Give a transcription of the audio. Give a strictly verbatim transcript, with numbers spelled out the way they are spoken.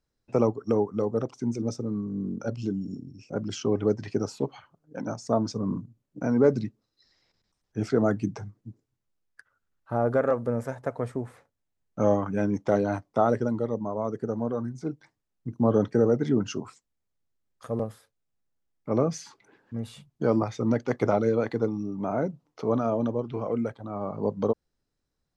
أنت لو لو لو جرّبت تنزل مثلًا قبل ال قبل الشغل بدري كده الصبح، يعني على الساعة مثلًا يعني بدري، هيفرق معاك جدًا. هجرب بنصيحتك واشوف. آه، يعني تع يعني تعالَ كده نجرّب مع بعض كده مرّة ننزل نتمرّن كده بدري ونشوف. خلاص. خلاص؟ ماشي. يالّا هاستناك تأكد عليّا بقى كده الميعاد، وأنا وأنا برضه هاقول لك أنا